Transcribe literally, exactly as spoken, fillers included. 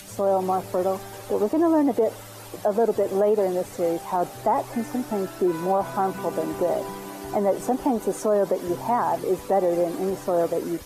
soil more fertile. But we're going to learn a bit, a little bit later in this series how that can sometimes be more harmful than good, and that sometimes the soil that you have is better than any soil that you